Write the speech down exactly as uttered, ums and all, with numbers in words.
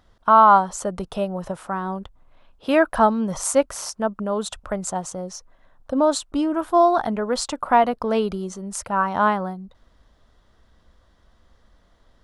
"Ah," said the king with a frown, "here come the six snub-nosed princesses, the most beautiful and aristocratic ladies in Sky Island."